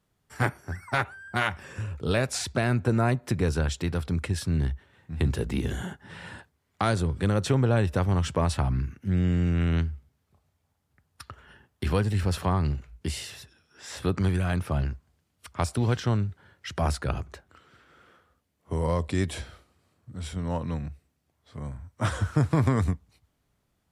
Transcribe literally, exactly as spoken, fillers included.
Let's spend the night together steht auf dem Kissen mhm. hinter dir. Also, Generation beleidigt, darf man noch Spaß haben. Ich wollte dich was fragen. Ich, es wird mir wieder einfallen. Hast du heute schon Spaß gehabt? Ja, geht. Ist in Ordnung. So.